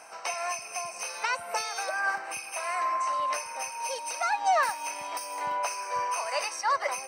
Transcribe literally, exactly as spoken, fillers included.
一番や。これで勝負。